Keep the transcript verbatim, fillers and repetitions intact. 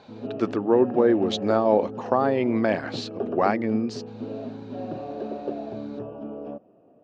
that the roadway was now a crying mass of wagons,